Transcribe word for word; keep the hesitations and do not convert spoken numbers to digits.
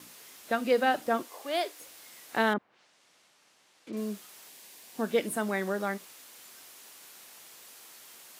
Don't give up. Don't quit. Um, we're getting somewhere and we're learning.